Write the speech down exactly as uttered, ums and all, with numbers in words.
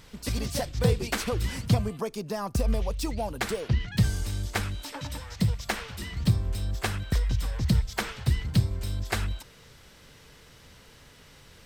Tickety check, baby. Can we break it down? Tell me what you wanna do.